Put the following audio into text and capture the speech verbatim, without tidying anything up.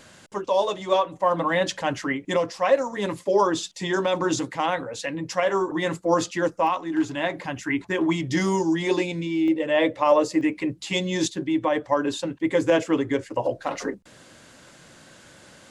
For all of you out in farm and ranch country, you know, try to reinforce to your members of Congress and try to reinforce to your thought leaders in ag country that we do really need an ag policy that continues to be bipartisan, because that's really good for the whole country.